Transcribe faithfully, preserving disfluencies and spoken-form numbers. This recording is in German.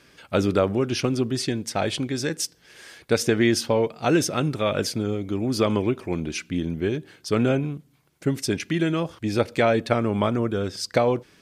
Also da wurde schon so ein bisschen ein Zeichen gesetzt, dass der W S V alles andere als eine geruhsame Rückrunde spielen will, sondern fünfzehn Spiele noch. Wie sagt Gaetano Manno, der Scout,